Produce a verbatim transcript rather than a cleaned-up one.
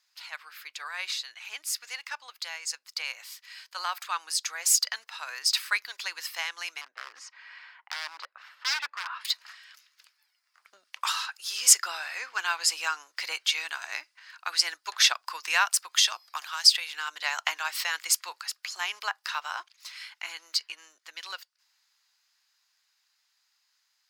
have refrigeration. Hence, within a couple of days of the death, the loved one was dressed and posed, frequently with family members, and photographed. Oh, years ago, when I was a young cadet journo, I was in a bookshop called the Arts Bookshop on High Street in Armidale, and I found this book, a plain black cover, and in the middle of